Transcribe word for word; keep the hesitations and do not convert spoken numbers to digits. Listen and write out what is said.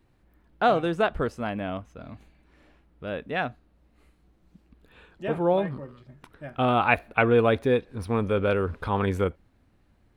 Oh, there's that person I know. So, but yeah. yeah Overall, Mike, what did you think? Yeah. Uh, I I really liked it. It's one of the better comedies that